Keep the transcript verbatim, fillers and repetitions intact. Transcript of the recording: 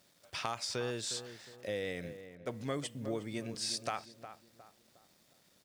passes. Um, the most worrying stat